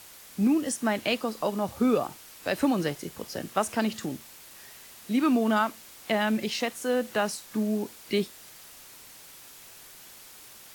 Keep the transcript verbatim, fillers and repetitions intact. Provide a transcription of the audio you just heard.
Nun ist mein A C O S auch noch höher, bei fünfundsechzig Prozent. Was kann ich tun? Liebe Mona, ähm, ich schätze, dass du dich